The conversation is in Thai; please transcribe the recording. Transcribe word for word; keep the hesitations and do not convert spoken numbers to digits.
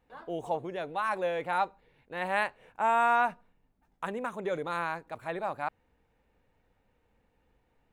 โอ้ขอบคุณอย่างมากเลยครับนะฮะอ่าอันนี้มาคนเดียวหรือมากับใครหรือเปล่าครับ